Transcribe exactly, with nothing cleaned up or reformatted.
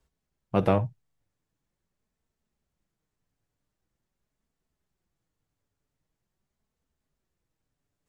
बताओ।